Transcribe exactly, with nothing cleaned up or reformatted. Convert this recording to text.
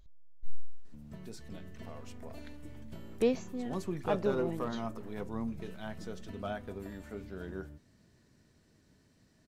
disconnect the power supply. Песня so once we've got that far enough that we have room to get access to the back of the refrigerator,